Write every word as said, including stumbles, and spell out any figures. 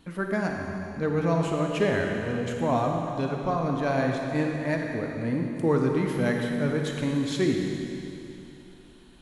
I'd forgotten there was also a chair in a squab that apologized inadequately for the defects of its cane seat.